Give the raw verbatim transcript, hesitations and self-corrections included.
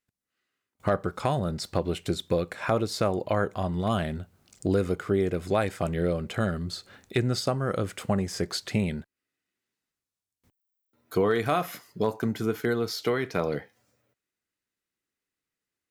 HarperCollins published his book, How to Sell Art Online, Live a Creative Life on Your Own Terms, in the summer of twenty sixteen. Corey Huff, welcome to The Fearless Storyteller.